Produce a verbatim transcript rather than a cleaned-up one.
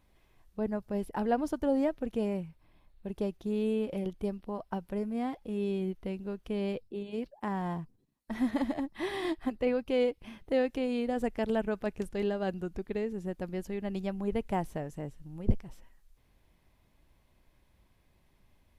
Bueno, pues hablamos otro día porque, porque aquí el tiempo apremia y tengo que ir a... Tengo que, tengo que ir a sacar la ropa que estoy lavando, ¿tú crees? O sea, también soy una niña muy de casa, o sea, es muy de casa.